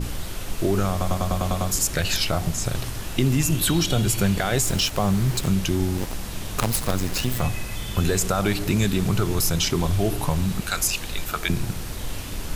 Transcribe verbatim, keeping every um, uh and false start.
oder es ist gleich Schlafenszeit. In diesem Zustand ist dein Geist entspannt und du kommst quasi tiefer und lässt dadurch Dinge, die im Unterbewusstsein schlummern, hochkommen und kannst dich mit ihnen verbinden.